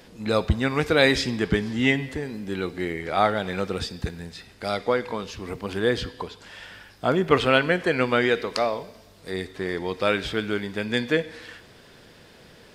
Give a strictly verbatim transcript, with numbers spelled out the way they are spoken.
La opinión nuestra es independiente de lo que hagan en otras intendencias, cada cual con su responsabilidad y sus cosas. A mí personalmente no me había tocado este, votar el sueldo del intendente,